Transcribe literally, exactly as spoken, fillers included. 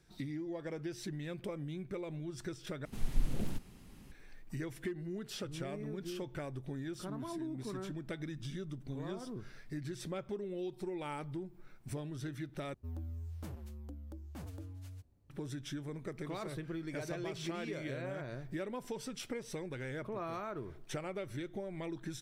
E o agradecimento a mim pela música Se Te Agarrar. E eu fiquei muito chateado, Meu muito Deus. chocado com isso. Cara me, maluco, me senti né? muito agredido com claro. isso. E disse, mas por um outro lado, vamos evitar... positiva, nunca teve claro, essa, sempre ligado essa baixaria, é, né? é. E era uma força de expressão da época. Claro. Não tinha nada a ver com a maluquice